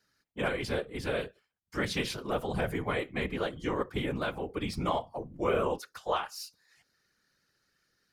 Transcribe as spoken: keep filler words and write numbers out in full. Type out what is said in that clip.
You know, he's a he's a British level heavyweight, maybe like European level, but he's not a world class.